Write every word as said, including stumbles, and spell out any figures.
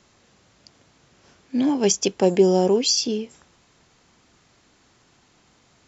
новости по белоруссии